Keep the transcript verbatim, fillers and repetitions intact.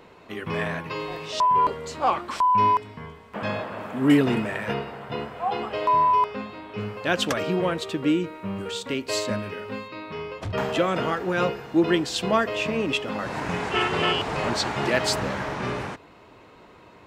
You're mad. Shit. Oh, really mad. Oh my. That's why he wants to be your state senator. John Hartwell will bring smart change to Hartford once he gets there.